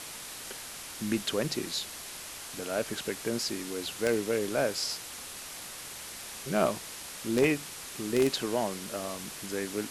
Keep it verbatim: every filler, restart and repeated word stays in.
mid twenties. The life expectancy was very very less. No, late later on um, they will